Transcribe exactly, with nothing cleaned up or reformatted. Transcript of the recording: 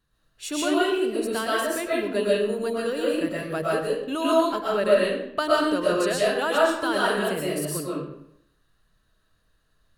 شُمٲلی ہِنٛدُستانس پیٚٹھ مُغل حُکوٗمت غٲیب کرنہٕ پتہٕ لوگ اکبرن پنُن توجہ راجپوتانن زیننس کُن۔